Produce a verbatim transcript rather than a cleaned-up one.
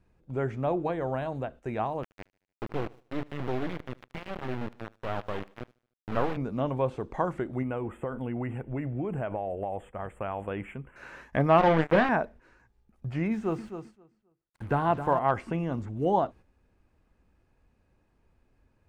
There's no way around that theology. Because if you believe you can lose your salvation, knowing that none of us are perfect, we know certainly we ha- we would have all lost our salvation. And not only that, Jesus died for our sins once